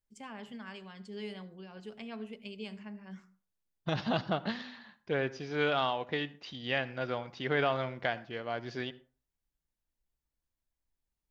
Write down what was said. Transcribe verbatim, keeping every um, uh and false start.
接下来去哪里玩，觉得有点无聊，就哎，要不去 A 店看看？对，其实啊，我可以体验那种体会到那种感觉吧，就是